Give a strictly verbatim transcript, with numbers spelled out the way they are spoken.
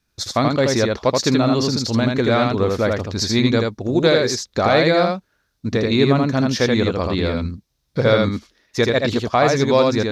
aus Frankreich. Sie hat trotzdem ein anderes Instrument gelernt oder vielleicht auch deswegen. Der Bruder ist Geiger und der Ehemann kann Celli reparieren. Ähm, sie hat etliche Preise gewonnen, sie hat